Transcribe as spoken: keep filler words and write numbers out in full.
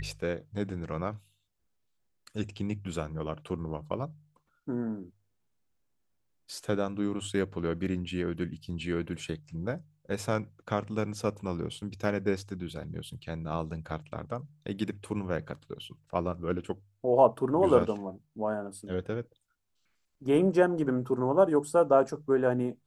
işte ne denir ona? Etkinlik düzenliyorlar, turnuva falan. Hmm. Siteden duyurusu yapılıyor. Birinciye ödül, ikinciye ödül şeklinde. E sen kartlarını satın alıyorsun. Bir tane deste düzenliyorsun kendi aldığın kartlardan. E gidip turnuvaya katılıyorsun falan. Böyle çok Oha, güzel. turnuvalardan var. Vay anasını. Evet, evet. Game Jam gibi mi turnuvalar, yoksa daha çok böyle hani